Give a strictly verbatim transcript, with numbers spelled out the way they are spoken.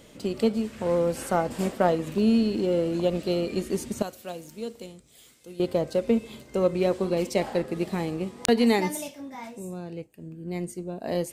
ठीक है जी। और साथ में फ्राइज़ भी, यानी कि इस इसके साथ फ्राइज़ भी होते हैं। तो ये केचप है, तो अभी आपको गाइस चेक करके दिखाएंगे। तो जी नैन्सी, वालेकुम जी, नैन्सी